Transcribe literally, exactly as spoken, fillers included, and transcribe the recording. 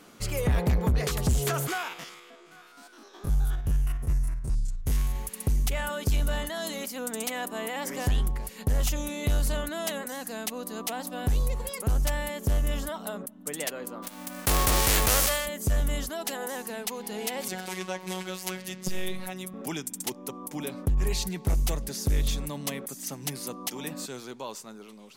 Как бы, блядь, со сна. Я очень больной, ведь у меня повязка. Ношу ее со мной, она как будто паспорт. Болтается между... А, бля, давай заново. Болтается между ног, она как будто яйца. В ТикТоке так много злых детей, они булят, будто пуля. Речь не про торты, свечи, но мои пацаны задули. Все, я заебался, Надя же наушники.